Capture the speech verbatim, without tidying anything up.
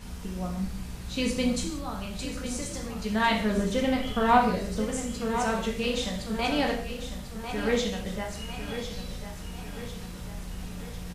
the woman. She has been too long and she has consistently denied her legitimate prerogative to listen to his objurgations with any other derision of the death.